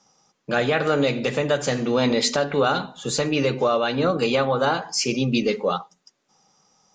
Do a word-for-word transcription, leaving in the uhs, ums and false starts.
Gallardonek defendatzen duen estatua zuzenbidekoa baino gehiago da zirinbidekoa.